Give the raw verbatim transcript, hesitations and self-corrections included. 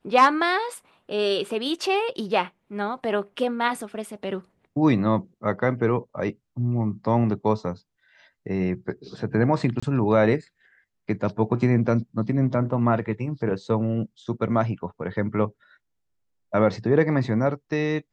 llamas, eh, ceviche y ya, ¿no? Pero ¿qué más ofrece Perú? Uy, no, acá en Perú hay un montón de cosas. Eh, pe- o sea, tenemos incluso lugares que tampoco tienen tan, no tienen tanto marketing, pero son súper mágicos. Por ejemplo, a ver, si tuviera que mencionarte,